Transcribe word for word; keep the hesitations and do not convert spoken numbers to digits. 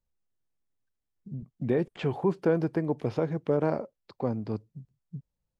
De hecho, justamente tengo pasaje para cuando